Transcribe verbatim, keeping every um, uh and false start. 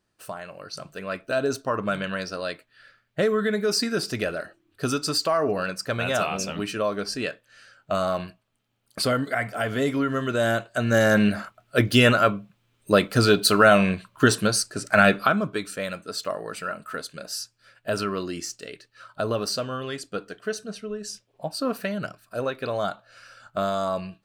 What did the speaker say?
final or something. Like, that is part of my memory, is that like, hey, we're going to go see this together because it's a Star Wars and it's coming That's out. Awesome. And we should all go see it. Um, so I, I, I vaguely remember that. And then again, I, like, because it's around Christmas, because and I, I'm a big fan of the Star Wars around Christmas as a release date. I love a summer release, but the Christmas release, also a fan of. I like it a lot. Um,